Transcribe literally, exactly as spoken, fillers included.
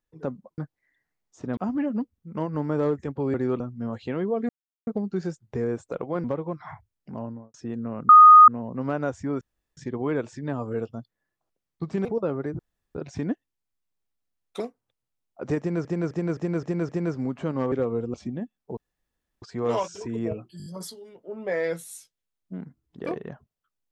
Tamp- sin em- ah, mira, no, no, no me he dado el tiempo de ver ídola. Me imagino igual, como tú dices, debe estar bueno. Sin embargo, no, no, no, sí, no, no, no me ha nacido decir voy a ir al cine a verla. ¿Tú tienes tiempo de haber ido al cine? ¿Cómo? ¿Ya tienes, tienes, tienes, tienes, tienes, tienes mucho de no haber ido a ver al cine? ¿O, o si No, vas tengo como sido? quizás un, un mes. Mm, ya, ya, ¿Tú? ya.